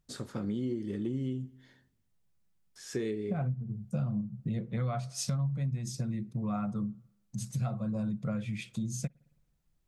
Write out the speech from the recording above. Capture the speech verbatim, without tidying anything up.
sua família ali? Você. Cara, então, eu, eu acho que se eu não pendesse ali pro lado de trabalhar ali para a justiça,